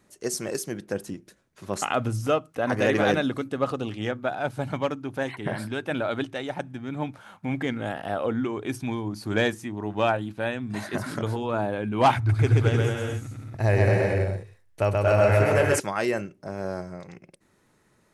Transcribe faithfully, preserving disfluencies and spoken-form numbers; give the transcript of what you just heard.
اسم اسم بالترتيب في فصل. آه بالظبط، انا حاجه غريبه تقريبا انا جدا. اللي كنت باخد الغياب بقى فانا برضو فاكر يعني. دلوقتي انا لو قابلت اي حد منهم ممكن اقول له اسمه ثلاثي ورباعي، فاهم؟ مش اسمه اللي هو لوحده كده دايما. ايوه ايوه أيوة. طب آه، في مدرس معين آه،